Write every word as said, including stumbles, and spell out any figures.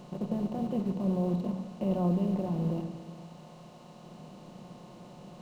La rappresentante più famosa, Erode il Grande.